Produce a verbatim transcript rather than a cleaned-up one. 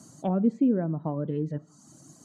Obviously, around the holidays, I